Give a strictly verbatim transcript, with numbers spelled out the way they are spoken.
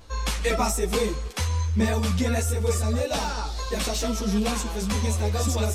E pa se vre, men ou gen lè se vre san lè la. Y'a cherché un journal sur Facebook, Instagram, sur la